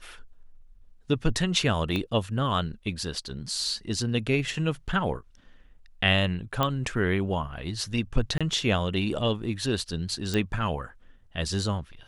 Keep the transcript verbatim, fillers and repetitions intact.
The potentiality of non-existence is a negation of power, and contrariwise, the potentiality of existence is a power, as is obvious.